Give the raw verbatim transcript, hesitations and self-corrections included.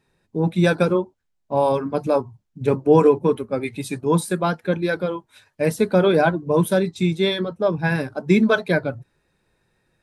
वो किया करो। और मतलब जब बोर हो तो कभी किसी दोस्त से बात कर लिया करो। ऐसे करो यार, बहुत सारी चीजें मतलब हैं। दिन भर क्या करते